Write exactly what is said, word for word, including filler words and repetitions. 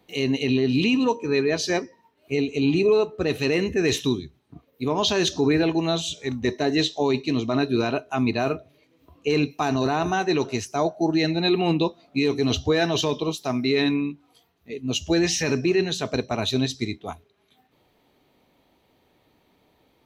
en, en el libro que debería ser el, el libro preferente de estudio. Y vamos a descubrir algunos detalles hoy que nos van a ayudar a mirar el panorama de lo que está ocurriendo en el mundo y de lo que nos puede a nosotros también, eh, nos puede servir en nuestra preparación espiritual.